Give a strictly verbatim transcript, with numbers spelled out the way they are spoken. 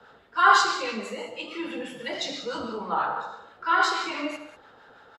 Kan şekerimizin iki yüzün üstüne çıktığı durumlardır. Kan şekerimiz